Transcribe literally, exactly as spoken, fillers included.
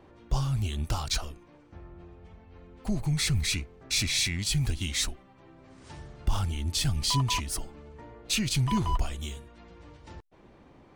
八年大成。故宫盛世是时间的艺术，八年匠心之作，致敬六百年。